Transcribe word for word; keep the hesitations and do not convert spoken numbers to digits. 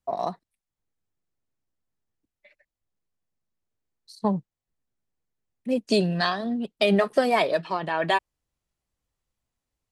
อ๋อโอ้ไม่จริงมั้งไอ้นกตัวใหญ่อะพอเดาได้